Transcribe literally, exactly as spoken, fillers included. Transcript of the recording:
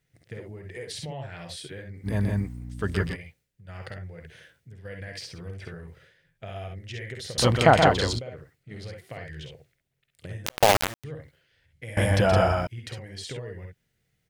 that would, a small house, and, and, and forgive me, knock on wood, the rednecks through and through. Um, Jacob, some, some couch was better. He was like five years old. And, and uh, he told me the story when